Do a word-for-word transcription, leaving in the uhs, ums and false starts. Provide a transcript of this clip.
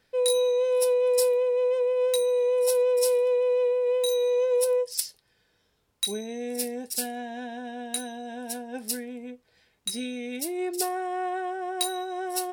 Peace with every demand.